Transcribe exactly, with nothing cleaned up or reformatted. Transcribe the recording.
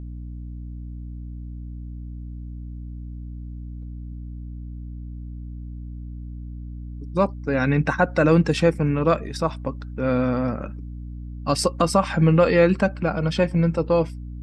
بالظبط، يعني انت حتى لو انت شايف ان رأي صاحبك آه، أص- أصح من رأي عيلتك، لا أنا شايف إن أنت تقف